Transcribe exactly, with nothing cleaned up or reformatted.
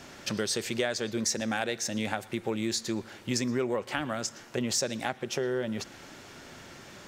So if you guys are doing cinematics and you have people used to using real-world cameras, then you're setting aperture and you're